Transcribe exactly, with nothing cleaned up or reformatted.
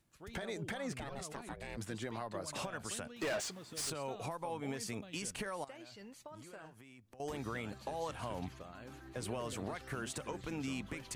Penny, Penny's got missed tougher games than Jim Harbaugh's. one hundred percent. Yes. So Harbaugh will be missing East Carolina, U N L V, Bowling Green, all at home, as well as Rutgers to open the Big Ten.